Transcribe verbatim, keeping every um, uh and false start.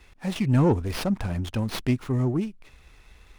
As you know, they sometimes don't speak for a week.